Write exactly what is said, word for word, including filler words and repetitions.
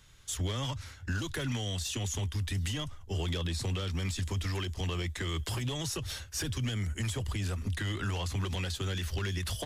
Soir, localement, si on s'en doutait bien, au regard des sondages, même s'il faut toujours les prendre avec euh, prudence, c'est tout de même une surprise que le Rassemblement national ait frôlé les trois